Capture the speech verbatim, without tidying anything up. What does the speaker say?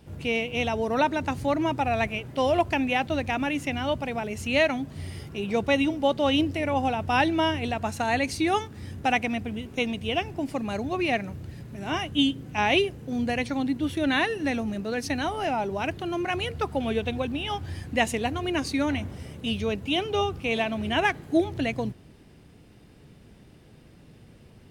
que elaboró la plataforma para la que todos los candidatos de Cámara y Senado prevalecieron. Y yo pedí un voto íntegro bajo la palma en la pasada elección para que me permitieran conformar un gobierno, ¿verdad? Y hay un derecho constitucional de los miembros del Senado de evaluar estos nombramientos, como yo tengo el mío, de hacer las nominaciones. Y yo entiendo que la nominada cumple con